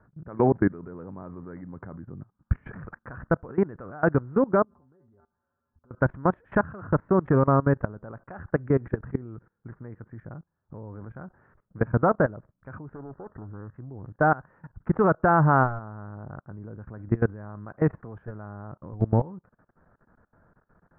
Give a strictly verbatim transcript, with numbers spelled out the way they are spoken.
אתה לא רוצה להידרדר לרמה הזאת ולהגיד מכבי זונה. לקחת פה, הנה, אגב, זו גם קומדיה. אתה תשמע שחר חסון של עונה המטל, אתה לקחת גג שהתחיל לפני חצי שעה, או רבע שעה, וחזרת אליו. ככה הוא עושה בהופעות לו, זה חיבור. אתה, בקיצור, אתה, ה... אני לא יודע איך להגדיר את זה, המאסטרו של הרומאות.